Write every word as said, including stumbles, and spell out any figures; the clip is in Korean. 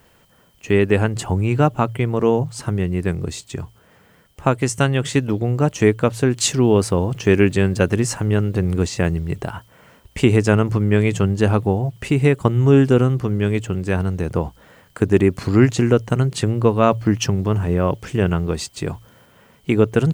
죄에 대한 정의가 바뀜으로 사면이 된 것이죠. 파키스탄 역시 누군가 죄값을 치루어서 죄를 지은 자들이 사면된 것이 아닙니다. 피해자는 분명히 존재하고 피해 건물들은 분명히 존재하는데도 그들이 불을 질렀다는 증거가 불충분하여 풀려난 것이지요. 이것들은